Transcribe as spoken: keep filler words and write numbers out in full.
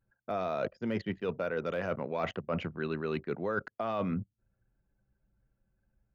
because uh, it makes me feel better that I haven't watched a bunch of really, really good work. Um,